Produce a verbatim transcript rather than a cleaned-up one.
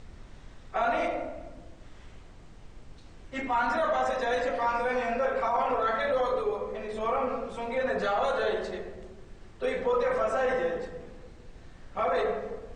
અને એ પાંજરા પાસે જાય છે, પાંજરાની અંદર ખાવાનું રાખેલું હતું, એની સોરમ સૂંઘીને જવા જાય છે તો એ પોતે ફસાઈ જાય છે. હવે